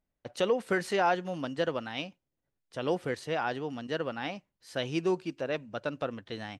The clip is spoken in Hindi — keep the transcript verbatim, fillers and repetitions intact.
चलो फिर से आज वो मंजर बनाएं। चलो फिर से आज वो मंजर बनाएं, शहीदों की तरह वतन पर मिटे जाएं।